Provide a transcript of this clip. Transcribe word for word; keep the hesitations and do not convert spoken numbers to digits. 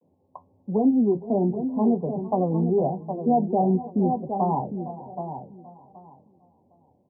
When he returned to Canada the following year, he had gained two to five.